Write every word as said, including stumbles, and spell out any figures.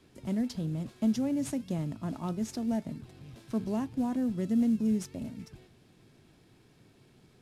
entertainment, and join us again on August eleventh for Blackwater Rhythm and Blues Band.